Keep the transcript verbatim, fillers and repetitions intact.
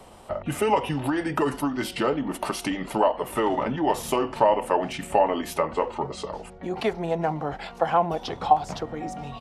You feel like you really go through this journey with Christine throughout the film, and you are so proud of her when she finally stands up for herself. You give me a number for how much it costs to raise me.